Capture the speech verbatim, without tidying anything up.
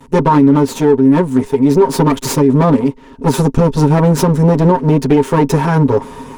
They're buying the most durable in everything is not so much to save money as for the purpose of having something they do not need to be afraid to handle.